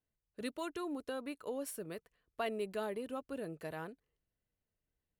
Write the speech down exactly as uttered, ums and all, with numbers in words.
رپورٹَو مُطٲبِق اوس سمتھ پننہِ گاڑِ روٚپہٕ رنگ کران۔